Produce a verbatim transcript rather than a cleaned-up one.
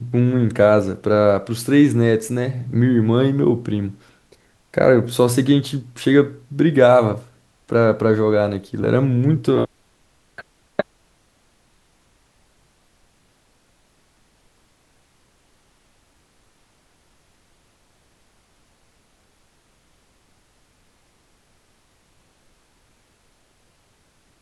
boom em casa para os três netos, né? Minha irmã e meu primo. Cara, eu só sei que a gente chega, brigava pra, pra jogar naquilo. Era muito.